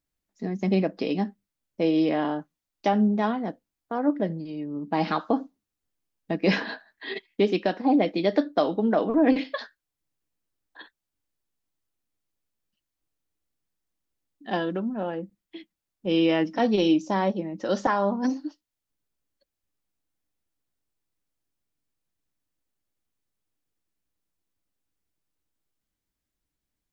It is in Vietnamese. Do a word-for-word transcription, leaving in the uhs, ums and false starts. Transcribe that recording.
xem phim đọc truyện á, thì ờ, trong đó là có rất là nhiều bài học á, và kiểu chị chỉ cần thấy là chị đã tích tụ cũng đủ rồi. Ừ, đúng rồi. Thì ờ, có gì sai thì mình sửa sau.